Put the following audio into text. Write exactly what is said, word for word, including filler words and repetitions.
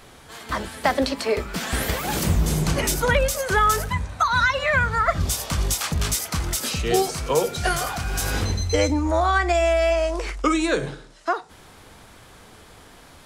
I'm seventy-two. This place is on fire! Cheers. Oh. oh. Good morning. Who are you?